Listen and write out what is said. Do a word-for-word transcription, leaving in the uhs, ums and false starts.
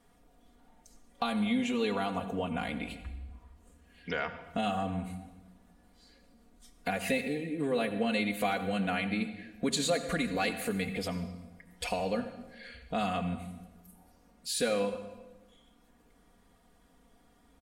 I'm usually around like one ninety. Yeah. Um, I think we were like one eighty-five, one ninety, which is like pretty light for me because I'm taller. Um, so